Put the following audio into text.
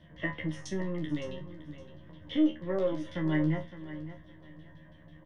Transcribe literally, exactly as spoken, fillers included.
that consumed me. Heat rose from my neck.